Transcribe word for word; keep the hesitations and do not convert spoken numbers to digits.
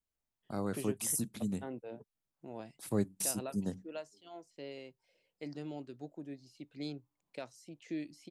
Ah ouais, que faut je être crée discipliné. afin de... Ouais. Faut être Car la discipliné. musculation, c'est... elle demande beaucoup de discipline. Car si tu, si